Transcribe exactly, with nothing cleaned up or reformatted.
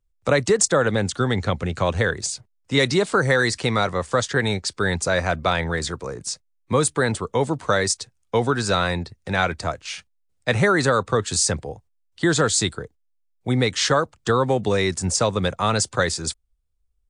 But I did start a men's grooming company called Harry's. The idea for Harry's came out of a frustrating experience I had buying razor blades. Most brands were overpriced, overdesigned, and out of touch. At Harry's, our approach is simple. Here's our secret. We make sharp, durable blades and sell them at honest prices